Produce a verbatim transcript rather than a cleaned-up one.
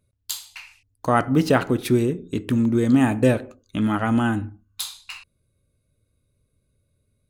Kot bene cako cwer i tung dwe me adek i mwaka man.